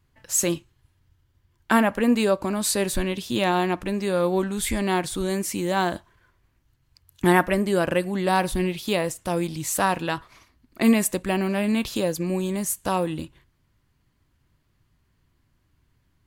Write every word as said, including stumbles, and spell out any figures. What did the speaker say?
Sí. Han aprendido a conocer su energía, han aprendido a evolucionar su densidad, han aprendido a regular su energía, a estabilizarla. En este plano la energía es muy inestable.